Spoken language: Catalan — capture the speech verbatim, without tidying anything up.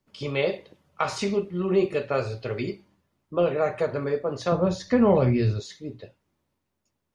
Quimet, has sigut l'únic que t'has atrevit, malgrat que també pensaves que no l'havies escrita.